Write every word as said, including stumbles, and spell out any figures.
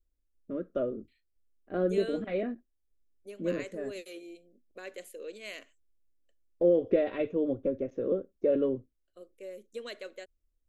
nối từ. Ờ, nghe cũng nhưng hay á. nhưng mà Nhưng mà ai thua sao? thì bao trà sữa nha. Ok, ai thua một chầu trà sữa chơi luôn. Ok, nhưng mà chồng trà